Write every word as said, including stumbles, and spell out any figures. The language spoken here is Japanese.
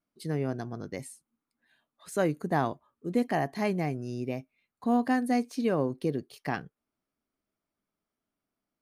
のようなものです。細い管を腕から体内に入れ、抗がん剤治療を受ける器官。